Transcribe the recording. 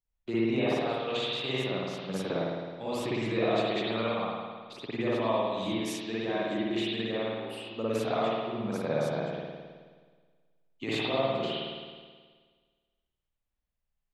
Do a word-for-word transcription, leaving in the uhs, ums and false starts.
Belli yaştan sonra şey sanırsın mesela on sekizde aşk yaşanır ama işte bir defa yirmisinde gel, yirmi beşinde gel, otuzunda mesela aşk olur mu mesela sence? Yaş var mıdır?